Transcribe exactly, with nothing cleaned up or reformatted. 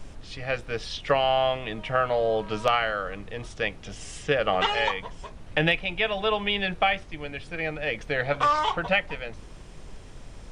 she has this strong internal desire and instinct to sit on eggs. And they can get a little mean and feisty when they're sitting on the eggs. They have this protective instinct.